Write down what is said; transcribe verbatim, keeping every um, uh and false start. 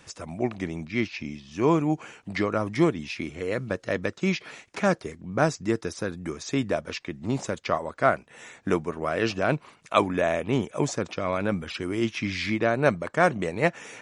ئیستانبول گرنگیەکی زۆر و جۆراوجۆریشی هەیە، بە تایبەتیش کاتێک باس دێتە سەر دۆسەی دابەشکردنی سەرچاوەکان. لەو بڕوایەشدان ئەو لایەنەی ئەو سەرچاوانە بە شێوەیەکی ژیرانە بەکاربێنێ